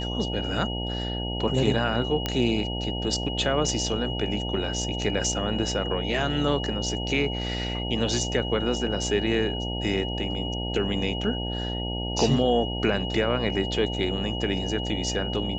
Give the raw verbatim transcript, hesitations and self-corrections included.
Dios, ¿verdad? Porque Claro. era algo que, que tú escuchabas y solo en películas y que la estaban desarrollando, que no sé qué. Y no sé si te acuerdas de la serie de Termi- Terminator, Sí, cómo planteaban el hecho de que una inteligencia artificial dominara